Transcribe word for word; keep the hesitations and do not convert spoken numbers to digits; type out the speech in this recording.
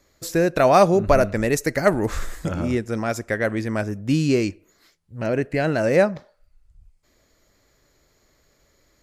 usted de trabajo uh-huh. para tener este carro. Uh-huh. Y entonces más se caga risa y más hace D A. Me breteaban la D E A.